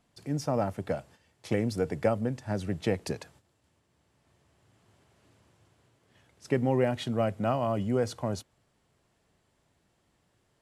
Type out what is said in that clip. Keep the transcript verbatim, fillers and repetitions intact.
in South Africa, claims that the government has rejected. Let's get more reaction right now. Our U S correspondent